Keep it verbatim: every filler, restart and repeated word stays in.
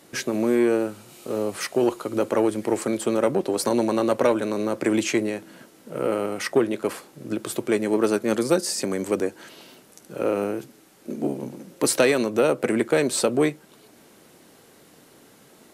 Конечно, мы в школах, когда проводим профориентационную работу, в основном она направлена на привлечение школьников для поступления в образовательные организации системы эм вэ дэ. Постоянно, да, привлекаем с собой